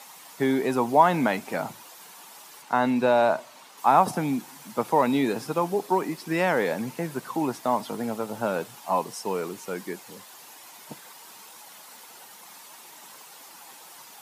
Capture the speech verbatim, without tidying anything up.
who is a winemaker. And uh, I asked him before I knew this, I said, oh, what brought you to the area? And he gave the coolest answer I think I've ever heard. Oh, the soil is so good here.